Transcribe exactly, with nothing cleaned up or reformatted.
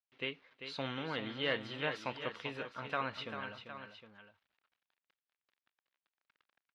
Son nom est lié à diverses entreprises internationales.